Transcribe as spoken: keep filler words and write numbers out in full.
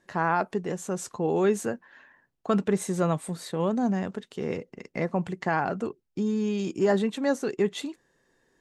cap dessas coisas. Quando precisa não funciona, né? Porque é complicado. E, e a gente mesmo, eu tinha